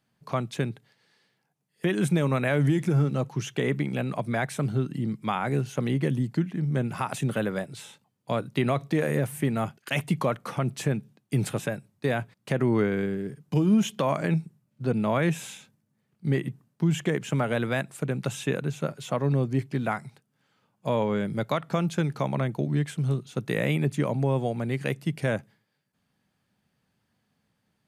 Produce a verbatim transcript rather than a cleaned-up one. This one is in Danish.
content. Fællesnævneren er i virkeligheden at kunne skabe en eller anden opmærksomhed i markedet, som ikke er ligegyldig, men har sin relevans. Og det er nok der, jeg finder rigtig godt content interessant. Det er, kan du øh, bryde støjen, the noise, med et budskab, som er relevant for dem, der ser det, så, så er du noget virkelig langt. Og øh, med godt content kommer der en god virksomhed, så det er en af de områder, hvor man ikke rigtig kan